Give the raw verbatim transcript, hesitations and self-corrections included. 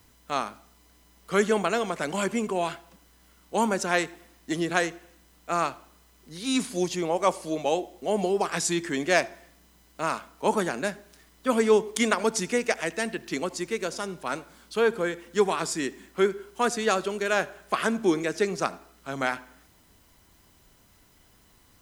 啊，佢要問一個問題：我係邊個啊？我係咪就係、是、仍然係啊依附住我嘅父母，我冇話事權嘅啊嗰、那個人呢？因為佢要建立我自己嘅 identity， 我自己嘅身份，所以佢要話事，佢開始有一種嘅咧反叛嘅精神，係咪啊？